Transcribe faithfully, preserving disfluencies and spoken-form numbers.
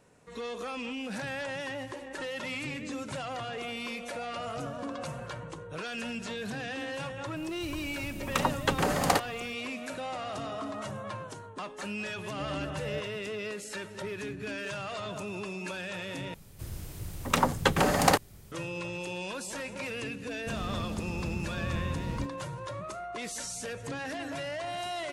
को गम है तेरी जुदाई का, रंज है अपनी बेवफाई का, अपने वादे से फिर गया हूँ मैं, रों से गिर गया हूँ मैं, इससे पहले